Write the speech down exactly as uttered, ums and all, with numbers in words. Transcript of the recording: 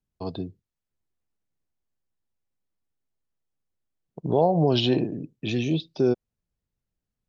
Regardez. Bon, moi j'ai j'ai juste euh,